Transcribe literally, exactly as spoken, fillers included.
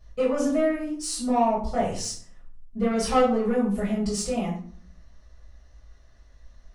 It was a very small place. There was hardly room for him to stand.